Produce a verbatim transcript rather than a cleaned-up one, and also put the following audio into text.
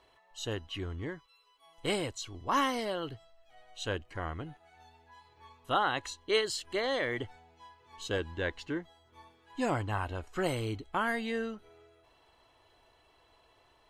said Junior. "It's wild," said Carmen. "Fox is scared," said Dexter. "You're not afraid, are you?"